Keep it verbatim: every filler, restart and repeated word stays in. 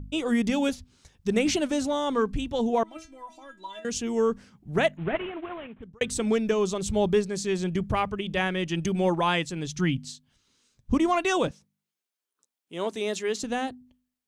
or you deal with the Nation of Islam, or people who are much more hardliners, who are re ready and willing to break some windows on small businesses and do property damage and do more riots in the streets. Who do you want to deal with? You know what the answer is to that?